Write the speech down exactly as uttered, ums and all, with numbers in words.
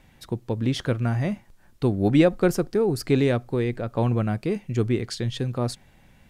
इसको पब्लिश करना है तो वो भी आप कर सकते हो। उसके लिए आपको एक अकाउंट बना के जो भी एक्सटेंशन का